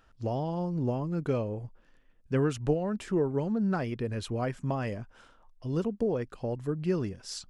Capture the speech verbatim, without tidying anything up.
Long, long ago, there was born to a Roman knight and his wife Maia a little boy called Virgilius.